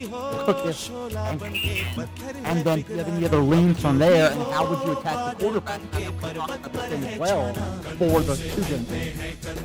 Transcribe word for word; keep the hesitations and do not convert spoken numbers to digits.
Cook this and, and then do you have any other leans from there, and how would you attack the quarterback as well for the season?